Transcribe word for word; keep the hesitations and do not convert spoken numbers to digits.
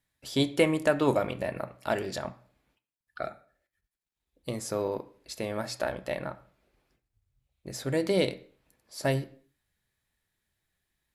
弾いてみた動画みたいなのあるじゃん。なんか演奏してみましたみたいな。で、それで、最、